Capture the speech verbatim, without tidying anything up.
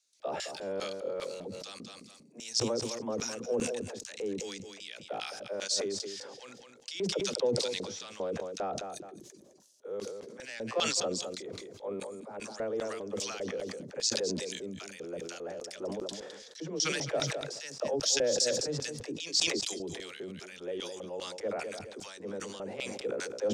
Öö, mutta niin se varmaan vähän on, että sitä ei voi tietää. Siis on, on kiinnittävä totta, niin kuin sanoin, että Venäjän kansantuki on, on vähän tällainen presidentin ympärillä tällä hetkellä, mutta kysymys on ehkä se, että onko se, se presidentin instituution ympärille, johon ollaan kerännyt, vai nimenomaan henkilöt.